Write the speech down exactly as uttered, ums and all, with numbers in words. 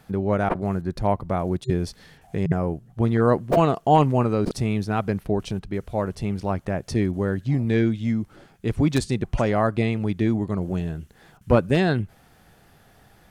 to what I wanted to talk about, which is, you know, when you're one on one of those teams, and I've been fortunate to be a part of teams like that too, where you knew you, if we just need to play our game, we do, we're going to win. But then